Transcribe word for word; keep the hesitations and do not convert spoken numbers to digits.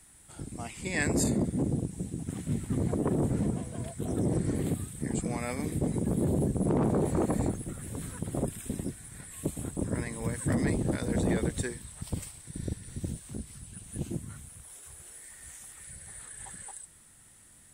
my hens. Here's one of them running away from me. Oh, there's the other two.